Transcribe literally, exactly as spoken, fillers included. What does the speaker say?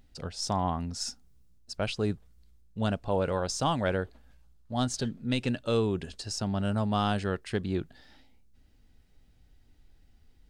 or songs, especially when a poet or a songwriter wants to make an ode to someone, an homage or a tribute.